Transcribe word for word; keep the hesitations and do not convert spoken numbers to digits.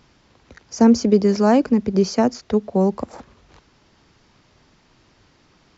сам себе дизлайк на пятьдесят стуколков